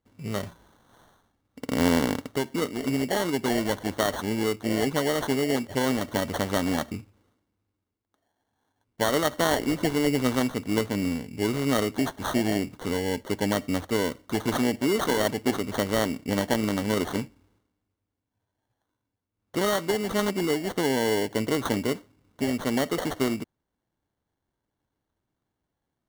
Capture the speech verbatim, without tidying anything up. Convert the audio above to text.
Ναι. Το οποίο γενικά δεν το ίδιο αυτή η τάση, διότι έχει αγοράσει εδώ για χρόνια πια το Shazam Apple. Παρ' όλα αυτά, είχες δεν έχεις Shazam στο τηλέφωνο, μπορούσες να ρωτήσεις τη Siri το κομμάτι είναι αυτό και χρησιμοποιούσε από πίσω το Shazam για να κάνει αναγνώριση. Τώρα μπαίνεις σαν επιλογή στο Control Center και ενσωμάτωση στο